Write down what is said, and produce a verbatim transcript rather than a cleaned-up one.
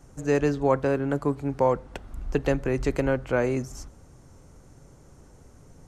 As there is water in a cooking pot, the temperature cannot rise.